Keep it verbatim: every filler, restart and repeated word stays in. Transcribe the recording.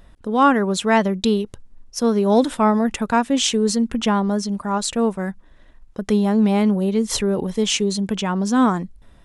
The water was rather deep, so the old farmer took off his shoes and pajamas and crossed over, but the young man waded through it with his shoes and pajamas on.